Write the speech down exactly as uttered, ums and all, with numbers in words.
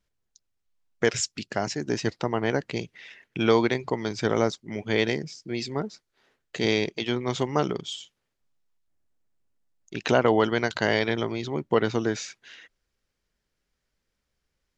perspicaces de cierta manera que logren convencer a las mujeres mismas que ellos no son malos. Y claro, vuelven a caer en lo mismo y por eso les...